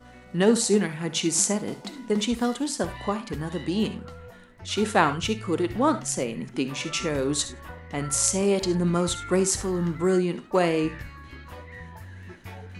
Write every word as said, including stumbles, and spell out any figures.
No sooner had she said it than she felt herself quite another being. She found she could at once say anything she chose, and say it in the most graceful and brilliant way.